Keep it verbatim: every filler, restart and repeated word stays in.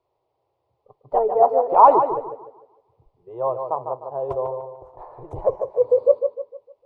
Ja, jag så... Vi har samlats här idag.